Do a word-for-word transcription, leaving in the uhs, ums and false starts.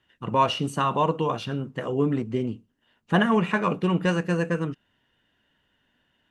اربعة وعشرين ساعه برضو عشان تقوم لي الدنيا. فانا اول حاجه قلت لهم كذا كذا كذا.